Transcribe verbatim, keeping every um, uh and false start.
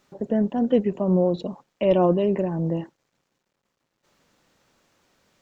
Il rappresentante più famoso, Erode il Grande.